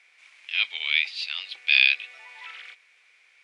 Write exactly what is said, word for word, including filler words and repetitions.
Oh boy, sounds bad.